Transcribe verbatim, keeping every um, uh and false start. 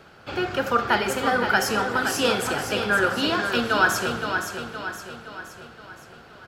Que fortalece la educación con ciencia, tecnología e innovación.